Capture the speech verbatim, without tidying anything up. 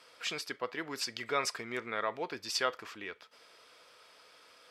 В сущности, потребуется гигантская мирная работа десятков лет.